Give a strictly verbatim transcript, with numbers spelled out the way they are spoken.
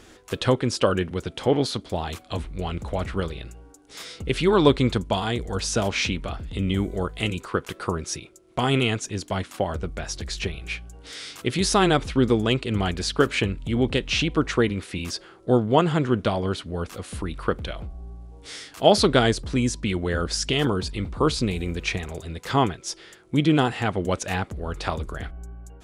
The token started with a total supply of one quadrillion. If you are looking to buy or sell Shiba in new or any cryptocurrency, Binance is by far the best exchange. If you sign up through the link in my description, you will get cheaper trading fees or one hundred dollars worth of free crypto. Also guys, please be aware of scammers impersonating the channel in the comments. We do not have a WhatsApp or a Telegram.